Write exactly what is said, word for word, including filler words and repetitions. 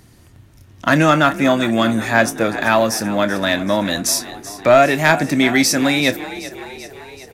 I know I'm not the only one who has those Alice in Wonderland moments, but it happened to me recently. If